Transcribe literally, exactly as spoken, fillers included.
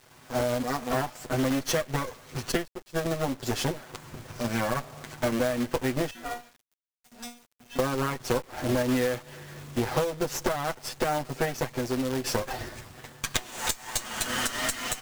um, at off, and then you check that the two switches are in the one position, as they are, and then you put the ignition right light up, and then you you hold the start down for three seconds and release it.